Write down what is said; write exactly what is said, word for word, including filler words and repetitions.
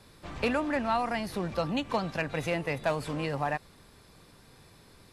El hombre no ahorra insultos ni contra el presidente de Estados Unidos, Barack